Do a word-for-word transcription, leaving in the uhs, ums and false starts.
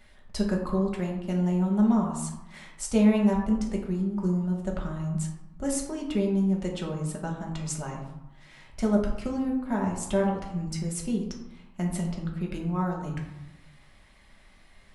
took a cool drink, and lay on the moss, staring up into the green gloom of the pines, blissfully dreaming of the joys of a hunter's life, till a peculiar cry startled him to his feet and sent him creeping warily